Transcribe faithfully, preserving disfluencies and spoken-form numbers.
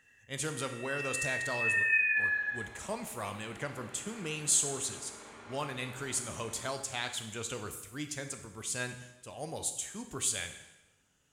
In terms of where those tax dollars would, or would come from, it would come from two main sources. One, an increase in the hotel tax from just over three tenths of a percent to almost two percent.